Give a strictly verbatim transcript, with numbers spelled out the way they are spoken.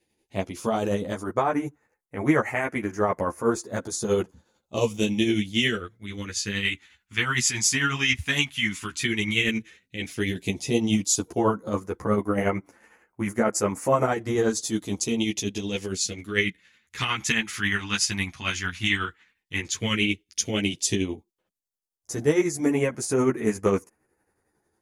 Happy Friday, everybody, and we are happy to drop our first episode of the new year. We want to say very sincerely thank you for tuning in and for your continued support of the program. We've got some fun ideas to continue to deliver some great content for your listening pleasure here in twenty twenty-two. Today's mini episode is both